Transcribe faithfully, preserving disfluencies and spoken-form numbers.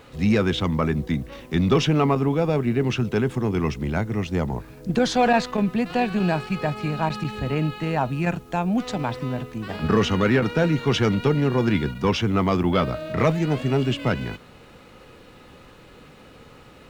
Día de San Valentín. En dos en la madrugada abriremos el teléfono de los milagros de amor. Dos horas completas de una cita ciegas diferente, abierta, mucho más divertida. Rosa María Artal y José Antonio Rodríguez. Dos en la madrugada. Radio Nacional de España.